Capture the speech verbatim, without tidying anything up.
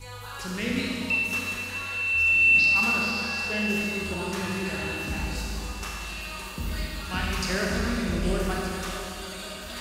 So maybe I'm going to spend this week a little bit of that. Might be terrifying, and the Lord might